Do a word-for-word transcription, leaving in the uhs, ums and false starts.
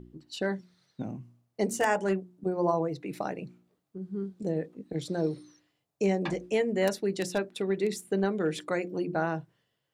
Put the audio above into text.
Sure. No. And sadly, we will always be fighting. Mm-hmm. There, there's no end in this. We just hope to reduce the numbers greatly by